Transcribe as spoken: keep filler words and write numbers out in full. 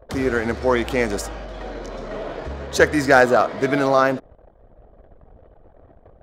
Theater in Emporia, Kansas. Check these guys out. They've been in line